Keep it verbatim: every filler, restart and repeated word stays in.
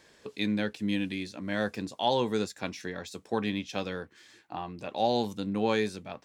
in their communities. Americans all over this country are supporting each other, um, that all of the noise about